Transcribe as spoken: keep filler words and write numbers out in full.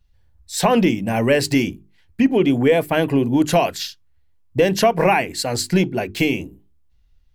Sunday na rest day. People dey wear fine cloth go church, then chop rice and sleep like king.